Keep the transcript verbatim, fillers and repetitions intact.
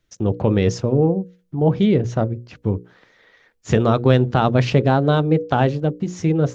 No começo eu morria, sabe? Tipo, você não aguentava chegar na metade da piscina